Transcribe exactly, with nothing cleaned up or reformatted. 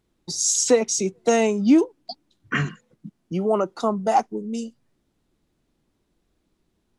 Sexy thing, you. You want to come back with me?